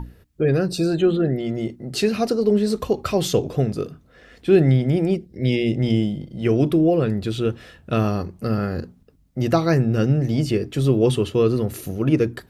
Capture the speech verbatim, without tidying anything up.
对，那其实就是你你其实它这个东西是靠靠手控制的，就是你你你你你油多了，你就是呃呃，你大概能理解，就是我所说的这种浮力的